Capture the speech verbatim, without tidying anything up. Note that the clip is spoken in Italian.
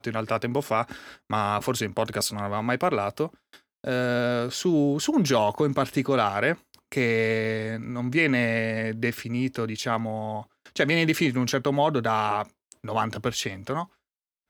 in realtà tempo fa, ma forse in podcast non avevamo mai parlato, eh, su, su un gioco in particolare che non viene definito, diciamo, cioè viene definito in un certo modo da novanta per cento, no?